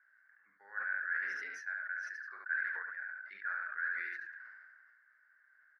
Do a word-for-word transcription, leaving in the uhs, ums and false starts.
Born and raised in San Francisco, California, Egan graduated